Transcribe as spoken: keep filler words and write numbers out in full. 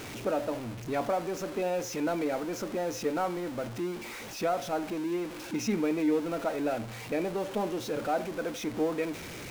पर आता हूँ। यहाँ पर आप देख सकते हैं सेना में, यहाँ पर देख सकते हैं सेना में भर्ती चार साल के लिए इसी महीने योजना का ऐलान। यानी दोस्तों जो सरकार की तरफ से कोड एंड